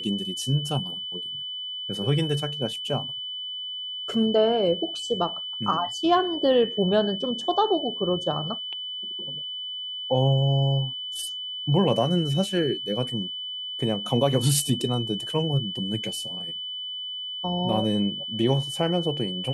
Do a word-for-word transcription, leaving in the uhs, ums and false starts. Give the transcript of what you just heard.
흑인들이 진짜 많아, 거기는. 그래서 흑인들 찾기가 쉽지 않아. 근데 혹시 막 음. 아시안들 보면은 좀 쳐다보고 그러지 않아? 어, 몰라. 나는 사실 내가 좀 그냥 감각이 없을 수도 있긴 한데 그런 건 못 느꼈어, 아예. 어, 나는 미국 살면서도 인종